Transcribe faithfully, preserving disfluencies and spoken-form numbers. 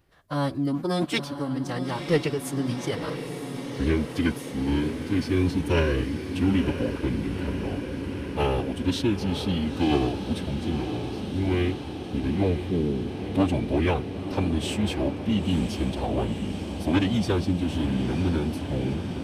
呃，你能不能具体给我们讲讲对这个词的理解呢？首先，这个词最先是在 Julie 的博客里面看到的。呃，我觉得设计是一个无穷尽的东西，因为你的用户多种多样，他们的需求必定千差万别。所谓的意向性，就是你能不能从